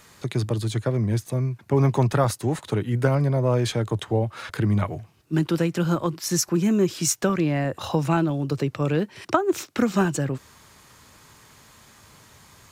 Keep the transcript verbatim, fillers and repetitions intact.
Tak jest bardzo ciekawym miejscem, pełnym kontrastów, które idealnie nadaje się jako tło kryminału. My tutaj trochę odzyskujemy historię chowaną do tej pory. Pan wprowadza również